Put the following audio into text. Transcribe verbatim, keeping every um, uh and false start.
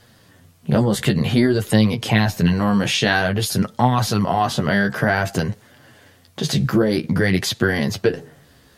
You almost couldn't hear the thing. It cast an enormous shadow. Just an awesome, awesome aircraft, and just a great, great experience. But